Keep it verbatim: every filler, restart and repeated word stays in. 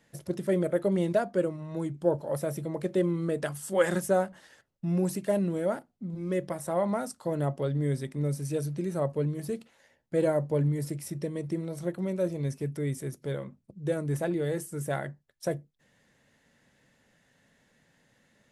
Spotify me recomienda, pero muy poco. O sea, así como que te meta fuerza música nueva, me pasaba más con Apple Music. No sé si has utilizado Apple Music, pero Apple Music sí te mete unas recomendaciones que tú dices, pero ¿de dónde salió esto? O sea, o sea,